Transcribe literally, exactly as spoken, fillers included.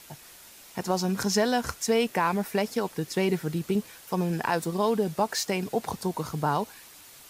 Het was een gezellig tweekamerflatje op de tweede verdieping van een uit rode baksteen opgetrokken gebouw